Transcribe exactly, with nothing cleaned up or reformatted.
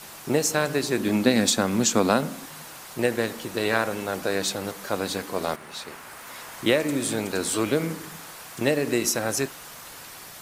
Ne sadece dünde yaşanmış olan, ne belki de yarınlarda yaşanıp kalacak olan bir şey. Yeryüzünde zulüm neredeyse Hazreti